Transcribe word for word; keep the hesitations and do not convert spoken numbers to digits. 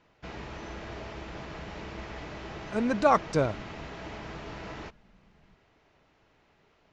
And the doctor.